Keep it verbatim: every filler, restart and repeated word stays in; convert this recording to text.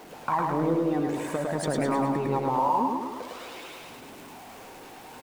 I really am focused right now on being a mom.